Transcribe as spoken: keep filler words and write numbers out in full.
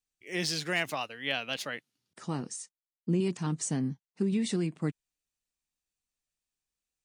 is his grandfather. Yeah, that's right. Close. Leah Thompson, who usually portrays